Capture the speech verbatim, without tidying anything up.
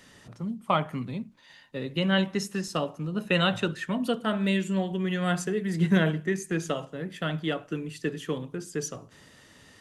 Farkındayım. E, genellikle stres altında da fena çalışmam. Zaten mezun olduğum üniversitede biz genellikle stres altındaydık. Şu anki yaptığım işte de çoğunlukla stres altında.